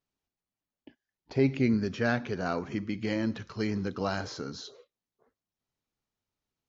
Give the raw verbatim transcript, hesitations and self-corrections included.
Taking the jacket out, he began to clean the glasses.